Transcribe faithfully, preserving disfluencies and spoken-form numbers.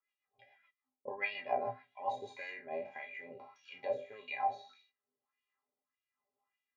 Orenda also started manufacturing industrial gas.